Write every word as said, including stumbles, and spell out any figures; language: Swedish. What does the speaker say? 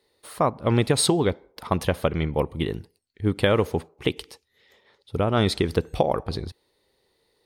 Fan, om inte jag såg att han träffade min boll på green, hur kan jag då få plikt? Så då hade han ju skrivit ett par på sin.